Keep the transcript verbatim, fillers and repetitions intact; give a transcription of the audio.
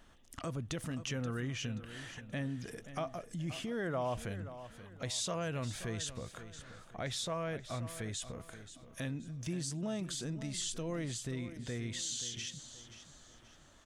of a different generation, and uh, you hear it often. I saw it on Facebook. I saw it on Facebook, and these links and these stories, they they. Sh-